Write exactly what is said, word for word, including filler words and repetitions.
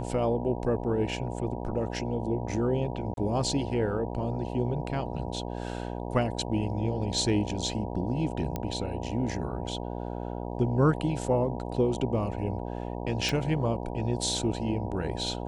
fallible preparation for the production of luxuriant and glossy hair upon the human countenance, quacks being the only sages he believed in besides usurers. The murky fog closed about him and shut him up in its sooty embrace.